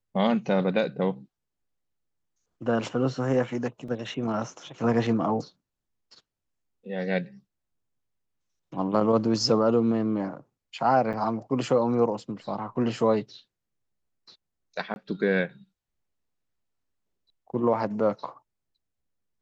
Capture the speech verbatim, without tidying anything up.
اه انت بدأت اهو. ده الفلوس وهي في ايدك كده غشيمة يا اسطى، شكلها غشيمة أوي. يا غالي. والله الواد وزة بقاله م- م- مش عارف عم كل شوية يقوم يرقص من الفرحة كل شوية. سحبته كده. كل واحد باكو.